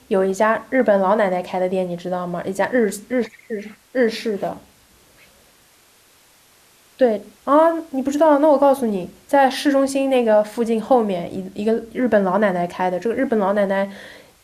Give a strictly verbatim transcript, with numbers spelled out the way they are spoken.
有一家日本老奶奶开的店，你知道吗？一家日日式日式的。对啊，你不知道？那我告诉你，在市中心那个附近后面，一一个日本老奶奶开的。这个日本老奶奶